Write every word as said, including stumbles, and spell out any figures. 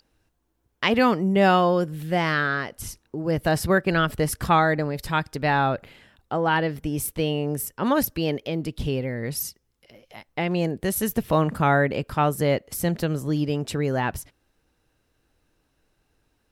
I don't know that with us working off this card, and we've talked about a lot of these things almost being indicators. I mean, this is the phone card. It calls it symptoms leading to relapse.